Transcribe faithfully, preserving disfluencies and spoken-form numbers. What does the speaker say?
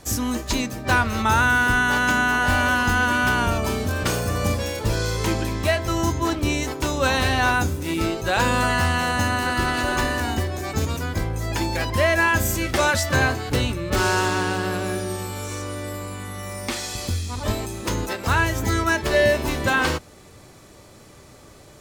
Tá mal. Que brinquedo bonito é a vida. Brincadeira se gosta, tem mais. Tem mais não é ter vida.